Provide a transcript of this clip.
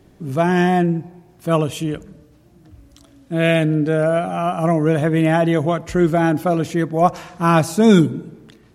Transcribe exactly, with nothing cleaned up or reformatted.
Vine Fellowship. And uh, I don't really have any idea what True Vine Fellowship was. I assume